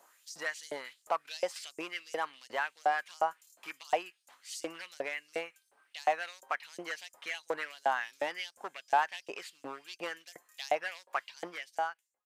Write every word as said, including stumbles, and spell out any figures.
जैसे हैं। तब गाइस सभी ने मेरा मजाक उड़ाया था कि भाई सिंघम अगेन में टाइगर और पठान जैसा क्या होने वाला है। मैंने आपको बताया था कि इस मूवी के अंदर टाइगर और पठान जैसा